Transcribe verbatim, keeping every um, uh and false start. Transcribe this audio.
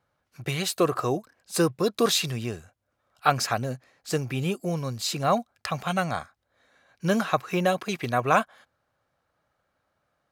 बे स्ट'रखौ जोबोद दरसि नुयो। आं सानो जों बिनि उन-उन सिङाव थांफानाङा। नों हाबहैना फैफिनाब्ला?